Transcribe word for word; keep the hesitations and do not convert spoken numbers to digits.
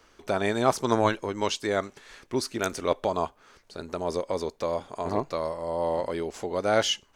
Utána én, én azt mondom, hogy, hogy most ilyen plusz kilencről a Pana, szerintem az, az ott, a, az ott a, a, a jó fogadás.